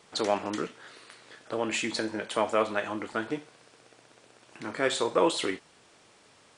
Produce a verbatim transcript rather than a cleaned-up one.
to one hundred. Don't want to shoot anything at twelve thousand eight hundred, thank you. Okay, so those three.